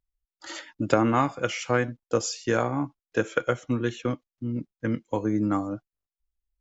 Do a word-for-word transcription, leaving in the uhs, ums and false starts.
Danach erscheint das Jahr der Veröffentlichung im Original.